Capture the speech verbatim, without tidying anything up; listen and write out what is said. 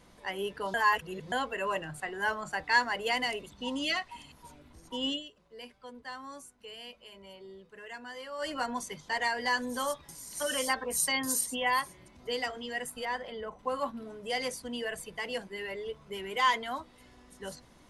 ahí con pero bueno, saludamos acá a Mariana, Virginia, y les contamos que en el programa de hoy vamos a estar hablando sobre la presencia de la universidad en los Juegos Mundiales Universitarios de, de Verano, los